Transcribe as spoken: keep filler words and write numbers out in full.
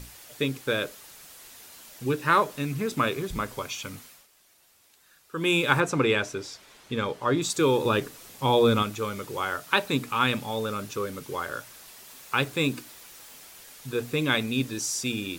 think that with how, and here's my here's my question. For me, I had somebody ask this, you know, are you still like all in on Joey Maguire? I think I am all in on Joey Maguire. I think the thing I need to see